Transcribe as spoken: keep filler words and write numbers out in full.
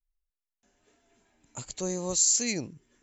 а кто его сын